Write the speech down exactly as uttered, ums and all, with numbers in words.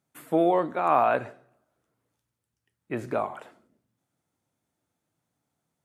For God is God.